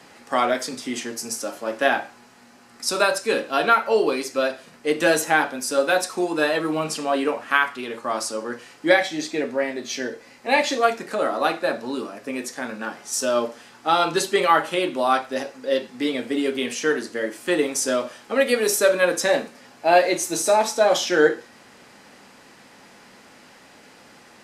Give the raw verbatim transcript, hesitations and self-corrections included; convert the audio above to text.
products and t-shirts and stuff like that. So that's good. Uh, not always, but it does happen. So that's cool that every once in a while you don't have to get a crossover. You actually just get a branded shirt. And I actually like the color. I like that blue. I think it's kind of nice. So um, this being Arcade Block, the, it being a video game shirt is very fitting. So I'm going to give it a seven out of ten. Uh, it's the soft style shirt.